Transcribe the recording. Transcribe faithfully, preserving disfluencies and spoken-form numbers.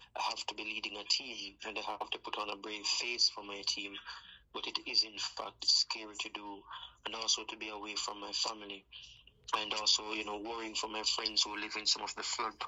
I have to be leading a team and I have to put on a brave face for my team. But it is in fact scary to do, and also to be away from my family, and also, you know, worrying for my friends who live in some of the flood